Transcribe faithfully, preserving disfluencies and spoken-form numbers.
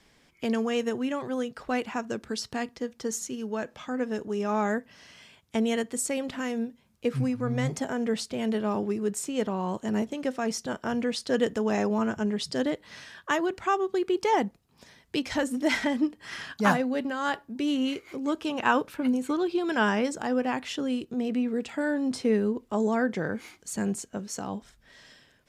in a way that we don't really quite have the perspective to see what part of it we are. And yet at the same time, if we were meant to understand it all, we would see it all. And I think if I st- understood it the way I want to understood it, I would probably be dead. Because then yeah. I would not be looking out from these little human eyes. I would actually maybe return to a larger sense of self.